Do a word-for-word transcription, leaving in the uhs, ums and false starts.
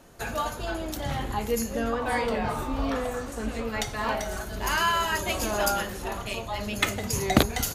Walking in the... I didn't know it was something like that. Ah, thank you so much. Okay, let me continue.